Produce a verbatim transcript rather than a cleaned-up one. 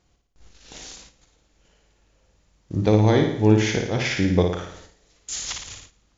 давай больше ошибок